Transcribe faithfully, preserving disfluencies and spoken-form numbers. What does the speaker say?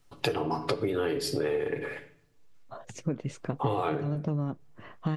ってのは全くいないですね。あ、そうですか。たまはい。たま。はい。